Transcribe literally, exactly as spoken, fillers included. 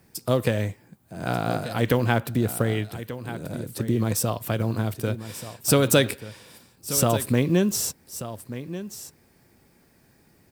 okay. Uh, okay. I don't have to be afraid. Uh, I don't have to be, afraid, uh, to be myself. I don't have to. to so it's like to, so self-maintenance, self-maintenance.